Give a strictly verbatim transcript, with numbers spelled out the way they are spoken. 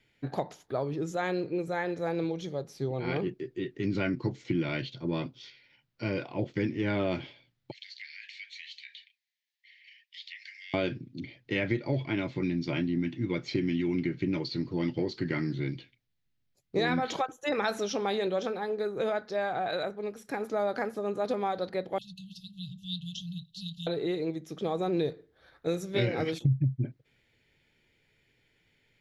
Kopf, glaube ich, ist sein, sein, seine Motivation, Ja, ne? in seinem Kopf vielleicht, aber äh, auch wenn er auf das Gehalt verzichtet, weil er wird auch einer von denen sein, die mit über zehn Millionen Gewinn aus dem Coin rausgegangen sind. Ja, aber Und trotzdem, hast du schon mal hier in Deutschland angehört, der äh, als Bundeskanzler oder Kanzlerin sagt doch mal, das Geld bräuchte ich gerade eh irgendwie zu knausern. Nee. Deswegen, äh, also ich